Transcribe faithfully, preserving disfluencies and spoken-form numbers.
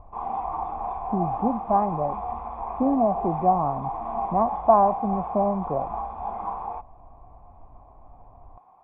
She did find it soon after dawn, not far from the sand pit.